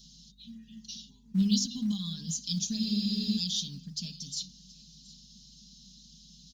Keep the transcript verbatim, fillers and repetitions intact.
Municipal bonds and trade protected.